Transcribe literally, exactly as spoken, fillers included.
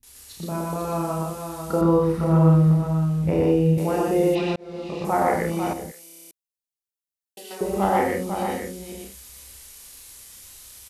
mom go from a one bedroom apartment, apartment, apartment